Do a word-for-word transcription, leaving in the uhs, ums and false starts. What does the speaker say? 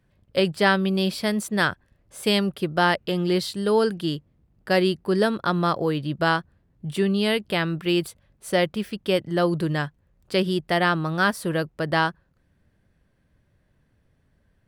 ꯑꯦꯛꯖꯥꯃꯤꯅꯦꯁꯟꯁꯅ ꯁꯦꯝꯈꯤꯕ ꯏꯪꯂꯤꯁ ꯂꯣꯜꯒꯤ ꯀꯔꯤꯀꯨꯂꯝ ꯑꯃ ꯑꯣꯏꯔꯤꯕ ꯖꯨꯅꯤꯌꯔ ꯀꯦꯝꯕ꯭ꯔꯤꯖ ꯁꯔꯇꯤꯐꯤꯀꯦꯠ ꯂꯧꯗꯨꯅ ꯆꯍꯤ ꯇꯔꯥꯃꯉꯥ ꯁꯨꯔꯛꯄꯗ